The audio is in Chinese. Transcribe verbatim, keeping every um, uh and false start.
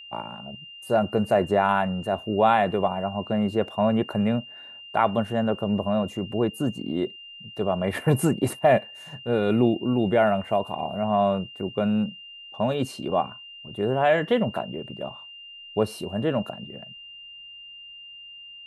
啊，这样跟在家你在户外，对吧？然后跟一些朋友，你肯定大部分时间都跟朋友去，不会自己，对吧？没事儿自己在呃路路边儿上烧烤，然后就跟朋友一起吧。我觉得还是这种感觉比较好，我喜欢这种感觉。